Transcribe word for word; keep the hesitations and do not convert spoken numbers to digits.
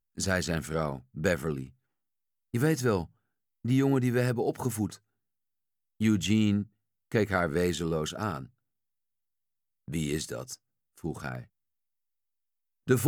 zei zijn vrouw, Beverly. Je weet wel, die jongen die we hebben opgevoed. Eugene keek haar wezenloos aan. Wie is dat? Vroeg hij. De